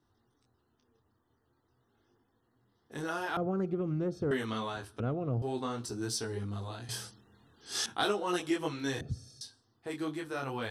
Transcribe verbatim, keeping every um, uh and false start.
And I, I want to give them this area of my life, but I want to hold on to this area of my life. I don't want to give them this. Hey, go give that away.